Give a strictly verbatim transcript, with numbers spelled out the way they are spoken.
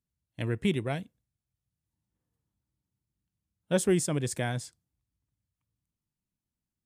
and repeat it, right? Let's read some of this, guys.